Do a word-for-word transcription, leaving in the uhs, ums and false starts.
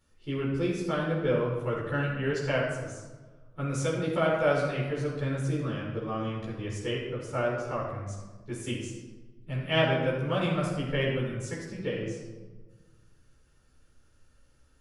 he would please find a bill for the current year's taxes on the seventy-five thousand acres of Tennessee land belonging to the estate of Silas Hawkins, deceased, and added that the money must be paid within sixty days.